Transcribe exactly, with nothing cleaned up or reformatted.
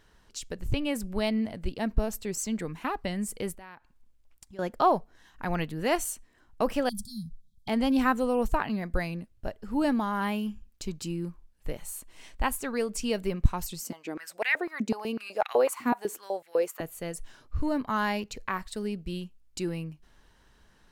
But the thing is, when the imposter syndrome happens, is that you're like, oh, I want to do this. Okay, let's go. And then you have the little thought in your brain, but who am I to do this? That's the reality of the imposter syndrome, is whatever you're doing, you always have this little voice that says, who am I to actually be doing